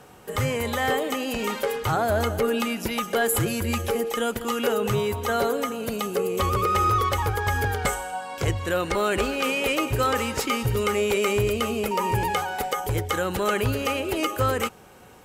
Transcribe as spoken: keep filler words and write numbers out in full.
आ बुली जीवा श्री क्षेत्र कुलमितणी क्षेत्रमणि करिछि गुणी क्षेत्रमणि करि